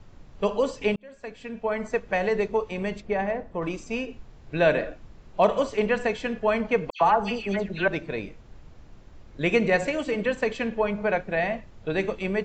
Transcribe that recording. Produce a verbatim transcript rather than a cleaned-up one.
तो उस intersection point से पहले देखो इमेज क्या है, थोड़ी सी ब्लर है, और उस इंटरसेक्शन पॉइंट के बाद भी इमेज ब्लर दिख रही है। लेकिन जैसे ही उस इंटरसेक्शन पॉइंट पे रख रहे हैं तो देखो इमेज